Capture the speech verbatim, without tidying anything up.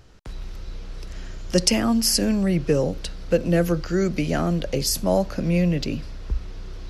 The town soon rebuilt, but never grew beyond a small community.